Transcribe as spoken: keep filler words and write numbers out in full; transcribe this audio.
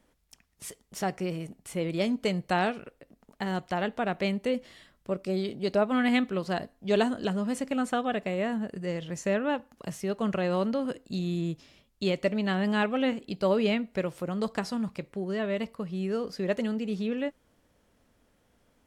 o sea, que se debería intentar adaptar al parapente, porque yo, yo te voy a poner un ejemplo. O sea, yo las, las dos veces que he lanzado paracaídas de reserva ha sido con redondos y, y he terminado en árboles y todo bien, pero fueron dos casos en los que pude haber escogido, si hubiera tenido un dirigible,